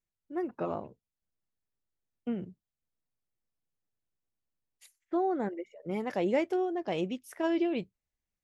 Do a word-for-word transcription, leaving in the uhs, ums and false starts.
なんか、うん。そうなんですよね。なんか意外となんかエビ使う料理